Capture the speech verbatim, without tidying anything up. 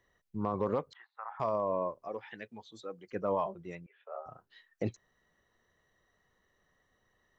ما جربتش الصراحة أروح هناك مخصوص قبل كده وأقعد يعني. ف أنت